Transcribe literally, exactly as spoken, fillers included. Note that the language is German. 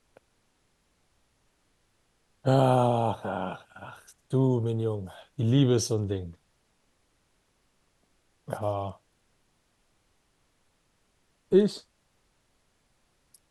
Ach, ach, ach, du, mein Junge, die Liebe ist so ein Ding. Ja, ich,